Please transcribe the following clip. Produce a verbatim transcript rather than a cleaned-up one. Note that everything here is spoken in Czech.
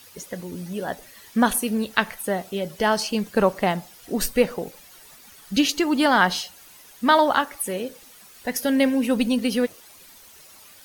s tebou sdílet. Masivní akce je dalším krokem k úspěchu. Když ty uděláš malou akci, tak to nemůžou být nikdy život.